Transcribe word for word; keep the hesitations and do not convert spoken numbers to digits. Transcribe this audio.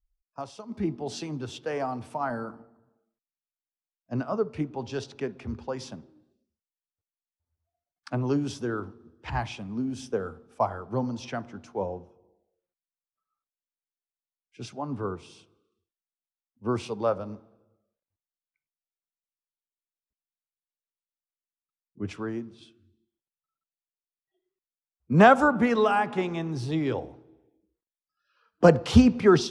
how some people seem to stay on fire and other people just get complacent and lose their passion, lose their fire. Romans chapter twelve. Just one verse. Verse eleven. Which reads, never be lacking in zeal, but keep your